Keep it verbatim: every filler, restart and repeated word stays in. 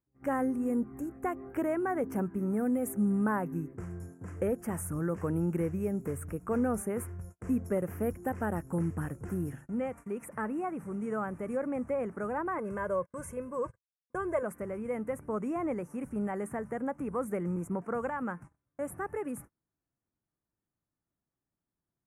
Calientita crema de champiñones Maggi, hecha solo con ingredientes que conoces y perfecta para compartir. Netflix había difundido anteriormente el programa animado Puss in Book, donde los televidentes podían elegir finales alternativos del mismo programa. Está previsto